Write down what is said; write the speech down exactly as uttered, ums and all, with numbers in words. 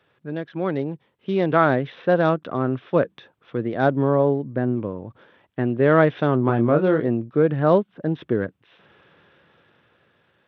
The next morning he and I set out on foot for the Admiral Benbow, and there I found my mother in good health and spirits.